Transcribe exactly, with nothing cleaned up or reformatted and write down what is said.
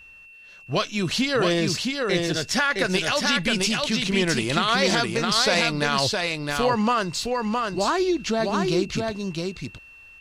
What you hear what is you hear it's is, an attack it's on the L G B T Q community, and I have been, saying, have been now, saying now for months, for months, why are you dragging, why gay, are you dragging gay people?